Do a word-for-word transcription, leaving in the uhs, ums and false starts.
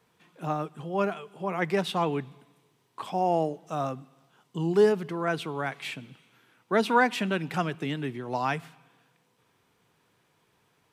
uh, what, what I guess I would call uh, lived resurrection. Resurrection doesn't come at the end of your life.